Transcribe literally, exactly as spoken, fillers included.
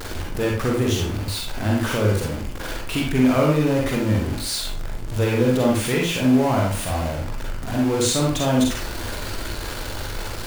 their provisions and clothing, keeping only their canoes. They lived on fish and wildfowl, and were sometimes